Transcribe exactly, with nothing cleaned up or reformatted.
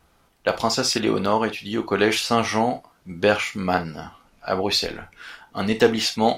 La princesse Éléonore étudie au collège Saint-Jean Berchmans à Bruxelles, un établissement